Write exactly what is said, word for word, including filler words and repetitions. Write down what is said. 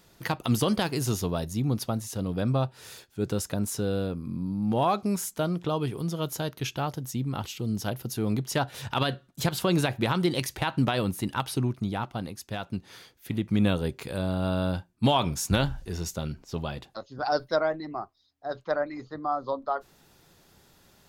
Cup. Am Sonntag ist es soweit, siebenundzwanzigster November wird das Ganze morgens dann, glaube ich, unserer Zeit gestartet. Sieben, acht Stunden Zeitverzögerung gibt es ja. Aber ich habe es vorhin gesagt, wir haben den Experten bei uns, den absoluten Japan-Experten Philipp Minarik. Äh, morgens, ne, ist es dann soweit. Das ist elfter Rennen immer. elfter Rennen ist immer Sonntag.